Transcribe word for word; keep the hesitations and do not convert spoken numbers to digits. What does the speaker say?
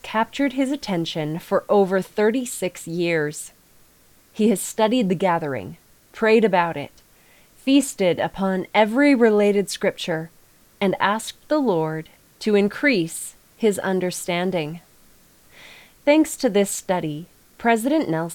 captured his attention for over thirty-six years. He has studied the gathering, prayed about it, feasted upon every related scripture, and asked the Lord to increase his understanding. Thanks to this study, President Nelson